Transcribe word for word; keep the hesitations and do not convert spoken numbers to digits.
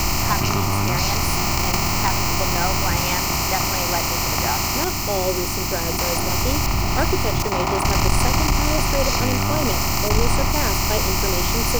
having the experience and having people know who I am definitely led me to the job. Not all recent grads are as lucky. Architecture majors have the second highest rate of unemployment, only surpassed by information systems.